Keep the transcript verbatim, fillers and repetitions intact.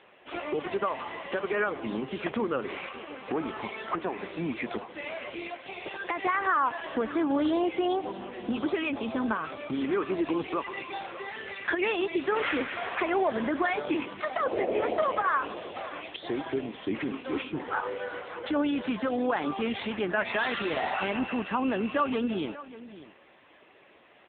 我不知道该不该让李莹继续住那里，我以后会照我的心意去做。大家好，我是吴英欣。你不是练习生吧？你没有经纪公司啊？合约一起终止，还有我们的关系，就到此结束吧。谁准你随便结束啊？周一至周五晚间十点到十二点 ，M 二超能胶原饮。